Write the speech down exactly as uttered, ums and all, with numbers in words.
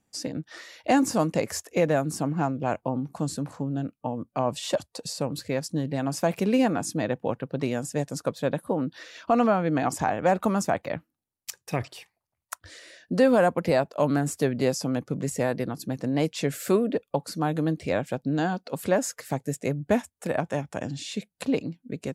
En sån text är den som handlar om konsumtionen av, av kött som skrevs nyligen av Sverker Lena som är reporter på D N:s vetenskapsredaktion. Honom har vi med oss här. Välkommen Sverker. Tack. Du har rapporterat om en studie som är publicerad i något som heter Nature Food och som argumenterar för att nöt och fläsk faktiskt är bättre att äta än kyckling, vilket